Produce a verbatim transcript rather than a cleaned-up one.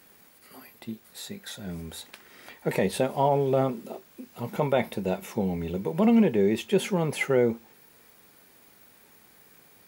ninety-six ohms. Okay, so I'll um, I'll come back to that formula, but what I'm going to do is just run through